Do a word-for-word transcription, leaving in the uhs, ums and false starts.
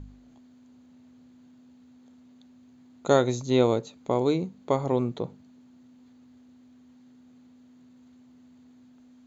как сделать полы по грунту